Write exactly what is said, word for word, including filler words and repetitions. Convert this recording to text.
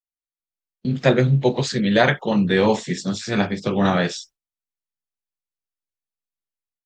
Tal vez un poco similar con The Office, no sé si la has visto alguna vez.